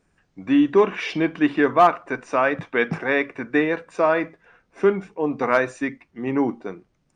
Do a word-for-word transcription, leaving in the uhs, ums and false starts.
Die durchschnittliche Wartezeit beträgt derzeit fünfunddreißig Minuten.